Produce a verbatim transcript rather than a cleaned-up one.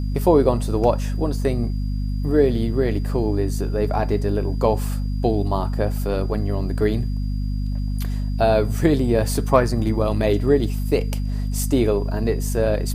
Before we go on to the watch, one thing really, really cool is that they've added a little golf ball marker for when you're on the green. Uh, really uh, surprisingly well made, really thick steel, and it's, uh, it's